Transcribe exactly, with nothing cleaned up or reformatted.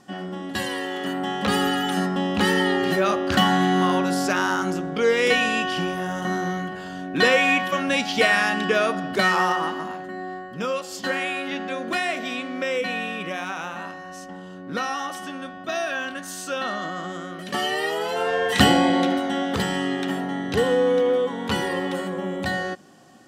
Here come all the signs of breaking, laid from the hand of God. No stranger the way He made us, lost in the burning sun.